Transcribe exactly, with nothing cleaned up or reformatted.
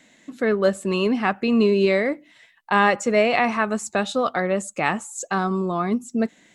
for listening. Happy New Year. Uh, today I have a special artist guest, um, Lawrence McKenzie.